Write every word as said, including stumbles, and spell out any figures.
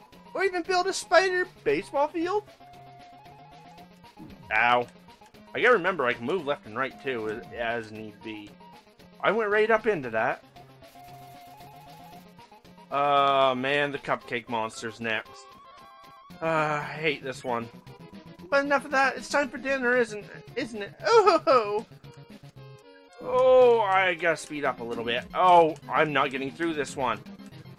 Or even build a spider baseball field? Ow. I gotta remember I can move left and right too, as need be. I went right up into that. Oh man, the cupcake monster's next. Uh, I hate this one. But enough of that, it's time for dinner, isn't it? Isn't it? Oh! Oh, I gotta speed up a little bit. Oh, I'm not getting through this one.